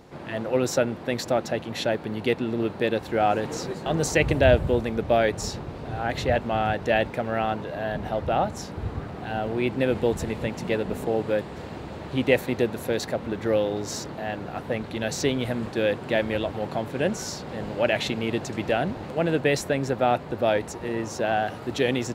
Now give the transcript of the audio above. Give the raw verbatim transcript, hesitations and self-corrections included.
And all of a sudden things start taking shape and you get a little bit better throughout it. On the second day of building the boat, I actually had my dad come around and help out. Uh, we'd never built anything together before, but he definitely did the first couple of drills, and I think, you know, seeing him do it gave me a lot more confidence in what actually needed to be done. One of the best things about the boat is uh, the journeys